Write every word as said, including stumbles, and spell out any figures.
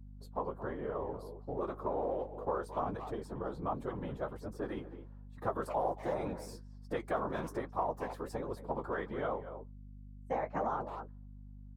Public Radio's political correspondent, Jason Rosenbaum, joined me in Jefferson City. She covers all things state government and state politics for Saint Louis Public Radio. Sarah Kellogg.